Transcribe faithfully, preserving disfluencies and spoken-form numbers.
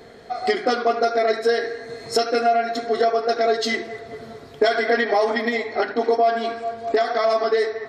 कीर्तन बंद करायचे, सत्यनारायणाची पूजा बंद करायची. त्या ठिकाणी माऊलींनी आणि तुकोबांनी त्या काळामध्ये